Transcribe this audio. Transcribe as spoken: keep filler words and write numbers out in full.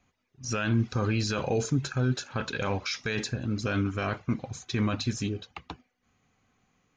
Seinen Pariser Aufenthalt hat er auch später in seinen Werken oft thematisiert.